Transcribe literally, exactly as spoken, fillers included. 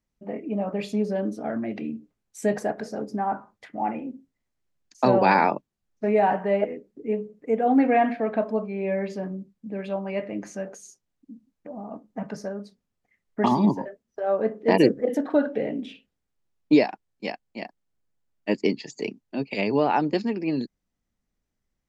the, you know, their seasons are maybe six episodes, not twenty. So, oh, wow. So yeah, they, it, it only ran for a couple of years, and there's only, I think, six uh, episodes per oh, season. So it, it's, is... a, it's a quick binge. Yeah, yeah, yeah. That's interesting. Okay, well, I'm definitely